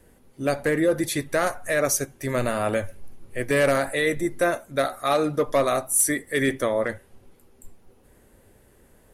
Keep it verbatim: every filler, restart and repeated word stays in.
La periodicità era settimanale ed era edita da Aldo Palazzi Editore.